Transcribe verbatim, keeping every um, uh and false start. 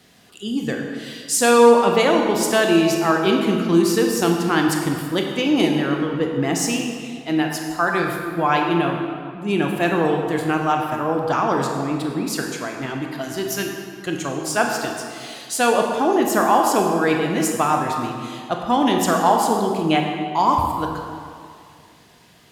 either. So available studies are inconclusive, sometimes conflicting, and they're a little bit messy, and that's part of why, you know, you know, federal, there's not a lot of federal dollars going to research right now because it's a controlled substance. So opponents are also worried, and this bothers me, opponents are also looking at off the